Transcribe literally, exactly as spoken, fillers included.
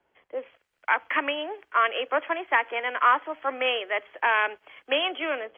this upcoming on April twenty-second, and also for May. That's um, May and June. It's